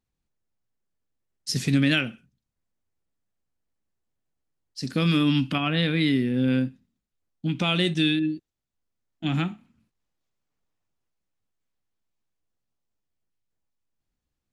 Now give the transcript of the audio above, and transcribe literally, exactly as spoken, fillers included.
C'est phénoménal. C'est comme euh, on me parlait, oui, euh, on me parlait de. Uhum.